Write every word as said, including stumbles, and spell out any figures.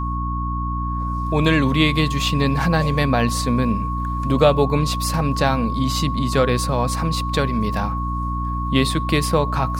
오늘 우리에게 주시는 하나님의 말씀은 누가복음 십삼 장 이십이 절에서 삼십 절입니다. 예수께서 각